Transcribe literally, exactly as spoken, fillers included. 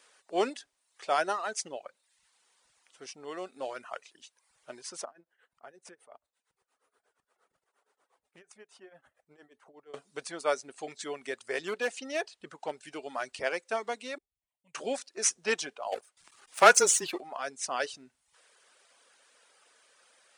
und kleiner als neun. Zwischen null und neun halt liegt. Dann ist es ein, eine Ziffer. Jetzt wird hier eine Methode bzw. eine Funktion getValue definiert. Die bekommt wiederum einen Charakter übergeben und ruft isDigit auf. Falls es sich um ein Zeichen